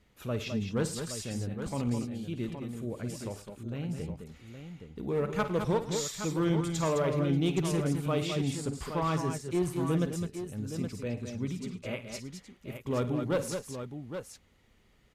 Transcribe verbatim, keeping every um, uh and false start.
Inflation risks and an economy headed for a soft landing. There were a couple of hooks. The room to tolerate any negative inflation surprises is limited, and the central bank is ready to act if global risks